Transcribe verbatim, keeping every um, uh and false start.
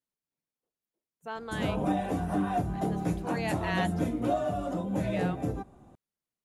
It's on my, it says Victoria at, there we go.